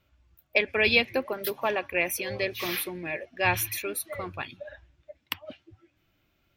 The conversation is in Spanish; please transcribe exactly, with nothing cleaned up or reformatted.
El proyecto condujo a la creación del Consumer Gas Trust Company.